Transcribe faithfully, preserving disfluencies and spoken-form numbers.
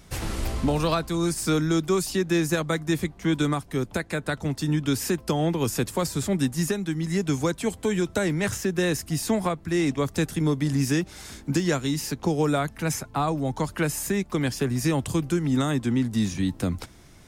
Bonjour à tous. Le dossier des airbags défectueux de marque Takata continue de s'étendre. Cette fois, ce sont des dizaines de milliers de voitures Toyota et Mercedes qui sont rappelées et doivent être immobilisées. Des Yaris, Corolla, classe A ou encore classe C commercialisées entre deux mille un et deux mille dix-huit.